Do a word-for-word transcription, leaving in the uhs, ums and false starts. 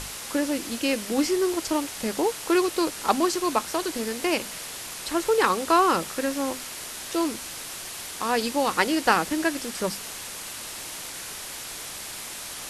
그래서 이게 모시는 것처럼 되고, 그리고 또 안 모시고 막 써도 되는데 잘 손이 안 가. 그래서 좀 아 이거 아니다 생각이 좀 들었어.